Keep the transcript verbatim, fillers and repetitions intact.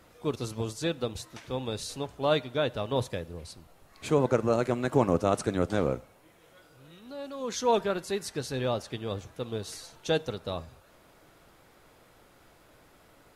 Kur tas būs dzirdams, to mēs nu, laika gaitā noskaidrosim. Šovakar laikam neko no tā atskaņot nevar. Nē, nu, šovakar ir cits, kas ir jāatskaņot. Tad mēs četratā.